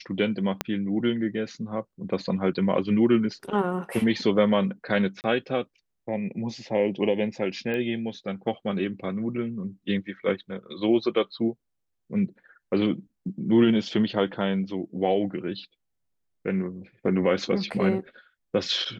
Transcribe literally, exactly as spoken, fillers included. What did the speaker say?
Student immer viel Nudeln gegessen habe und das dann halt immer, also Nudeln ist Ah, für okay. mich so, wenn man keine Zeit hat, dann muss es halt, oder wenn es halt schnell gehen muss, dann kocht man eben ein paar Nudeln und irgendwie vielleicht eine Soße dazu. Und also Nudeln ist für mich halt kein so Wow-Gericht, wenn du, wenn du weißt, was ich meine. Okay. Das